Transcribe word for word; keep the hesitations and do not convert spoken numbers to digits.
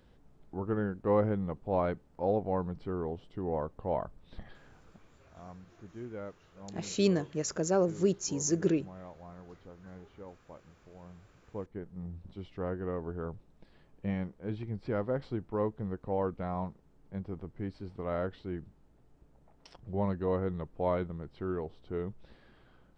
we're going to go ahead and apply all of our materials to our car. Um, to do that, Афина, я сказала выйти из игры. Click it and just drag it over here. And as you can see, I've actually broken the car down into the pieces that I actually want to go ahead and apply the materials to.